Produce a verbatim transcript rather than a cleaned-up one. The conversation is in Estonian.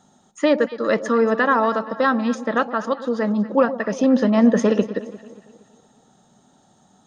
Seetõttu, et soovivad ära oodata peaminister Ratase otsuse ning kuulata ka Simsoni enda selgitusi.